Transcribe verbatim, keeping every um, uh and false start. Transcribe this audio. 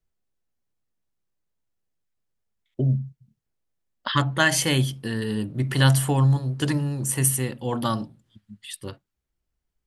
Hatta şey e, bir platformun dırın sesi oradan çıkmıştı.